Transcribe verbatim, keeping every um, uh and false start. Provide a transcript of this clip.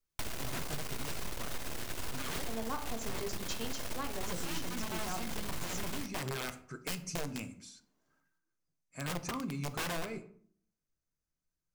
And allow passengers to change flight reservations without fees. Usually we left for eighteen games. And I'm telling you, you gotta wait.